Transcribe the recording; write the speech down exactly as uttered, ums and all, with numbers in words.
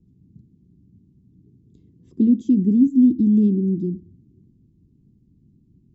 включи гризли и лемминги